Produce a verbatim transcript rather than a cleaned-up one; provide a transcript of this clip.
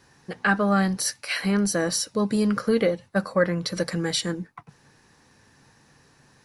Abilene, Kansas will be included, according to the commission.